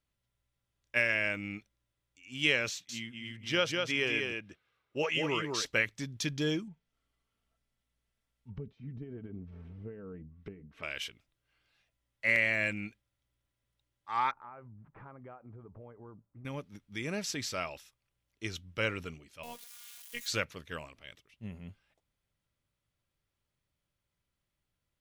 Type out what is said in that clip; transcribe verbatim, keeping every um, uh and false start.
And yes, you, you just, just did, did what you what were you expected to do, but you did it in very big fashion. And I, I've kind of gotten to the point where, you know what, the, the N F C South is better than we thought, except for the Carolina Panthers. Mm-hmm.